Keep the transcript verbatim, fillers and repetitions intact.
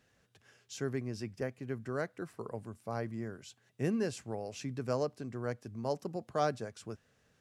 serving as executive director for over five years. In this role, she developed and directed multiple projects with